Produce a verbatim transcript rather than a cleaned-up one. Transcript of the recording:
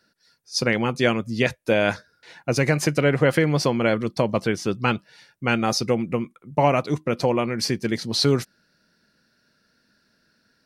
Så länge man inte gör något jätte... Alltså jag kan inte sitta och redigera film och så med det, då tar batteriet slut. Men, men alltså de, de, bara att upprätthålla när du sitter liksom och surfar